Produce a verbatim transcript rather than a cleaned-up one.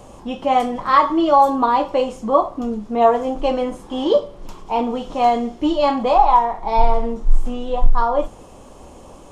You can add me on my Facebook, Marilyn Kaminsky, and we can P M there and see how it's